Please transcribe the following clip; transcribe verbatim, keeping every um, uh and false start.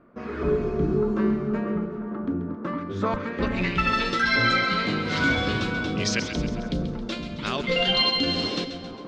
So, he said, out.